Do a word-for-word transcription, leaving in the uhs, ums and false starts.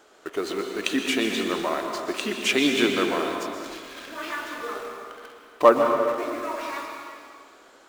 Because they keep changing their minds. They keep changing their minds. Pardon?